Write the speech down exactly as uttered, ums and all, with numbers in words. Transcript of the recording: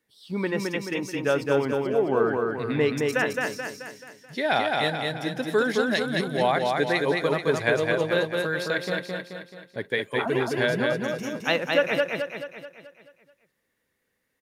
humanistic, humanistic things he does going, going forward, forward makes sense. sense. Yeah, yeah. And, and did the, the version, version that you watched, watched, did they open, open up his head a little bit for a second? second? Like they opened his head? I, I, I, I,